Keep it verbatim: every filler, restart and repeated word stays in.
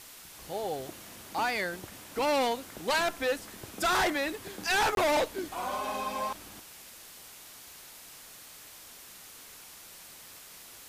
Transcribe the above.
coal, iron, gold, lapis, diamond, emerald! Oh.